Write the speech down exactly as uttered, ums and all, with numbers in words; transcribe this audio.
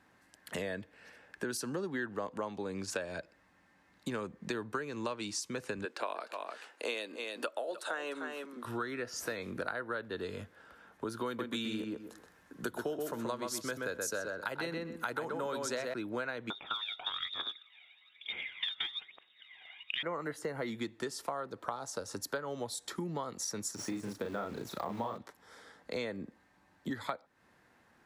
And there was some really weird rumblings that, you know, they were bringing Lovie Smith in to talk. talk. And, and the all-time, the all-time greatest thing that I read today was going, going to be, be the, the quote, quote from, from Lovie Smith, Smith that said, I didn't, I don't, I don't know exactly when I be. I don't understand how you get this far in the process. It's been almost two months since the season's been done. It's a month. And you're